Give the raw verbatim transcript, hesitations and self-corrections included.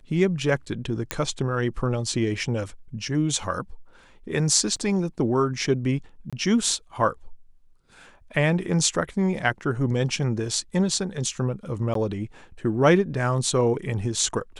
He objected to the customary pronunciation of Jew's harp, insisting that the word should be juice harp, and instructing the actor who mentioned this innocent instrument of melody to write it down so in his script.